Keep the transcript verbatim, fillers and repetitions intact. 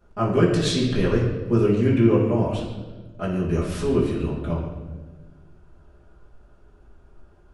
I'm going to see Paley, whether you do or not, and you'll be a fool if you don't come.